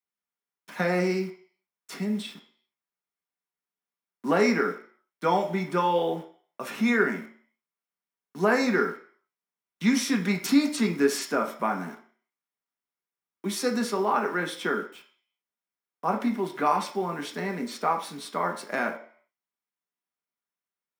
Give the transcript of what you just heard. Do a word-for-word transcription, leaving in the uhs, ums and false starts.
Pay attention. Later, don't be dull of hearing. Later, you should be teaching this stuff by now. We said this a lot at Res Church. A lot of people's gospel understanding stops and starts at